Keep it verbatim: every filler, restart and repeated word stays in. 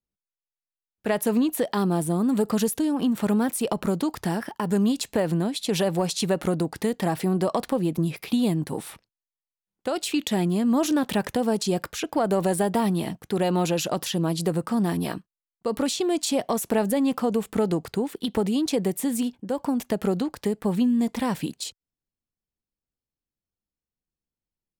Pracownicy Amazon wykorzystują informacje o produktach, aby mieć pewność, że właściwe produkty trafią do odpowiednich klientów. To ćwiczenie można traktować jak przykładowe zadanie, które możesz otrzymać do wykonania. Poprosimy Cię o sprawdzenie kodów produktów i podjęcie decyzji, dokąd te produkty powinny trafić.